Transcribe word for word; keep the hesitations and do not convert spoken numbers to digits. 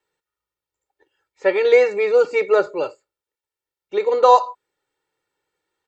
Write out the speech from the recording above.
Secondly is Visual C plus plus. Click on the